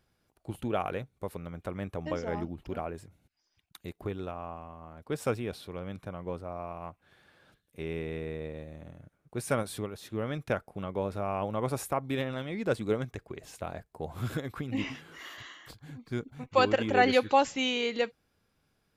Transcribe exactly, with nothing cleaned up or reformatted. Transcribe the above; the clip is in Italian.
culturale, poi fondamentalmente è un bagaglio esatto. culturale, sì. E quella, questa sì, è assolutamente una cosa, e questa è una- sicur- sicuramente ecco, una cosa, una cosa stabile nella mia vita, sicuramente è questa, ecco. Quindi Un po' devo tra, dire tra che gli ci... opposti, gli